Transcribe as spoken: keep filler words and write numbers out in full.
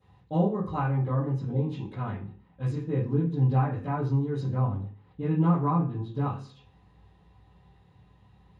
All were clad in garments of an ancient kind, as if they had lived and died a thousand years agone, yet had not rotted into dust.